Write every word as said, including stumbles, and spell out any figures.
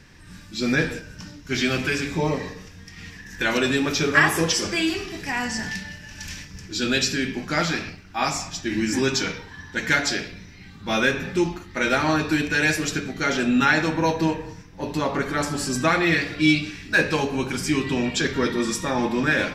Жанет, кажи на тези хора. Трябва ли да има червена аз точка? Аз ще им покажа. Жанет ще ви покаже. Аз ще го излъча. Така че, бъдете тук. Предаването интересно ще покаже най-доброто от това прекрасно създание и не толкова красивото момче, което е застанало до нея.